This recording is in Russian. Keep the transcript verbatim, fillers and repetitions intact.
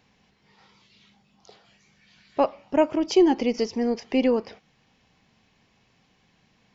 прокрути на тридцать минут вперед